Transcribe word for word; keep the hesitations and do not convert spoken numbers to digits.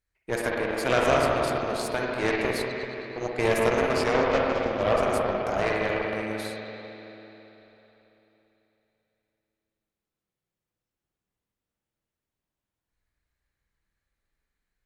Y hasta que no se las das, no, se- no están quietos, como que ya están demasiado acostumbrados a las pantallas ya los niños.